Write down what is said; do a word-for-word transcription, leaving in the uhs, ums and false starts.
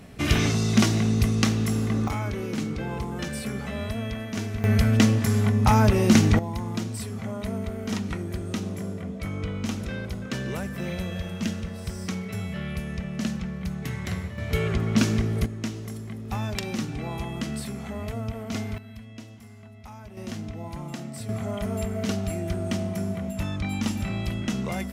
I didn't want to hurt you like this. I didn't want to hurt. I didn't want to hurt you like